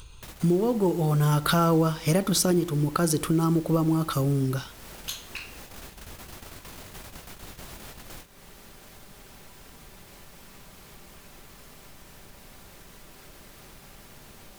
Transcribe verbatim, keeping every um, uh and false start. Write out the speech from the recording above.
Muwogo ono akaawa era tusaanye tumukaze tunaamukubamu akawunga.